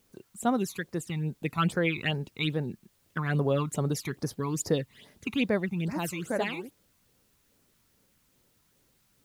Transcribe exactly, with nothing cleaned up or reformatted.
some of the strictest in the country and even around the world, some of the strictest rules to, to keep everything in Tassie safe.